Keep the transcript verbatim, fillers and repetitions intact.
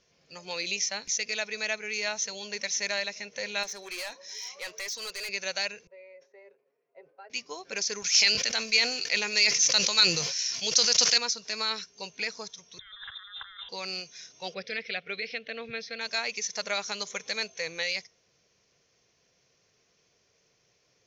nos moviliza. Sé que la primera prioridad, segunda y tercera de la gente es la seguridad, y ante eso uno tiene que tratar de ser empático, pero ser urgente también en las medidas que se están tomando. Muchos de estos temas son temas complejos, estructurales, con, con cuestiones que la propia gente nos menciona acá y que se está trabajando fuertemente en medidas